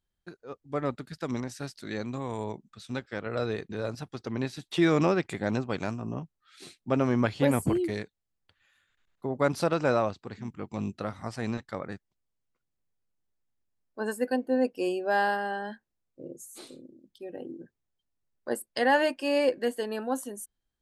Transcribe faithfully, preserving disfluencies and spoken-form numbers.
Eh, Bueno, tú que también estás estudiando pues una carrera de, de danza, pues también eso es chido, ¿no? De que ganes bailando, ¿no? Bueno, me Pues imagino, sí, porque ¿como cuántas horas le dabas, por ejemplo, cuando trabajabas ahí en el cabaret? pues haz de cuenta de que iba, este, ¿qué hora iba? Pues era de que des- teníamos